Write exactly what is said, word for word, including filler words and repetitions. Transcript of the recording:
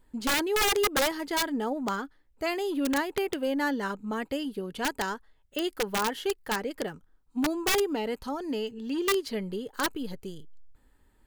જાન્યુઆરી બે હજાર નવમાં, તેણે યુનાઇટેડ વેના લાભ માટે યોજાતા એક વાર્ષિક કાર્યક્રમ મુંબઈ મેરેથોનને લીલી ઝંડી આપી હતી.